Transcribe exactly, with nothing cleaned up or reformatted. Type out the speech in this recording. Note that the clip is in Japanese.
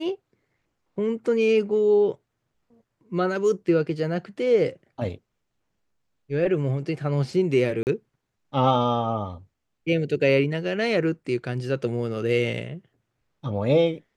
本当に英語を学ぶっていうわけじゃなくて、はい。いわゆるもう本当に楽しんでやる、あゲームとかやりながらやるっていう感じだと思うので、あ、あ、もう英